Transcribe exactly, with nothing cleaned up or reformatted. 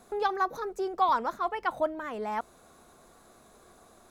ยอมรับความจริงก่อนว่าเขาไปกับคนใหม่แล้ว